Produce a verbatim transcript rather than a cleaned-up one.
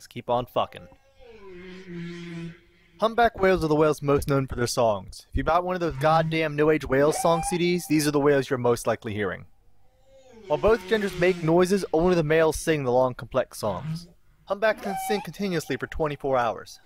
Let's keep on fucking. Humpback whales are the whales most known for their songs. If you bought one of those goddamn New Age Whales song C Ds, these are the whales you're most likely hearing. While both genders make noises, only the males sing the long, complex songs. Humpbacks can sing continuously for twenty-four hours.